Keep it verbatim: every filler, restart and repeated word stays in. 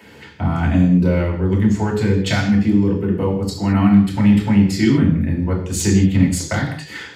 Uh, and uh, we're looking forward to chatting with you a little bit about what's going on in twenty twenty-two and, and what the city can expect.